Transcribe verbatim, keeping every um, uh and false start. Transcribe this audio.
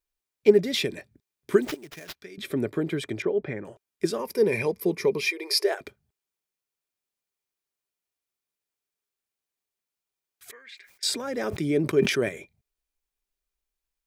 In addition, printing a test page from the printer's control panel is often a helpful troubleshooting step. First, slide out the input tray.